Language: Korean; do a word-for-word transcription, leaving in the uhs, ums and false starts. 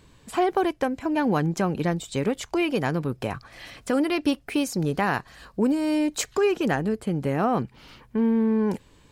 살벌했던 평양 원정이란 주제로 축구 얘기 나눠볼게요. 자, 오늘의 빅 퀴즈입니다. 오늘 축구 얘기 나눌 텐데요. 음,